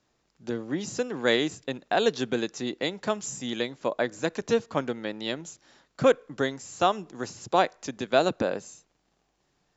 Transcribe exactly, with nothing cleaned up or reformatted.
The recent raise in eligibility income ceiling for executive condominiums could bring some respite to developers